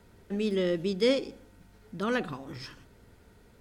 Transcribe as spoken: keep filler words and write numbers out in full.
mis le bidet dans la grange.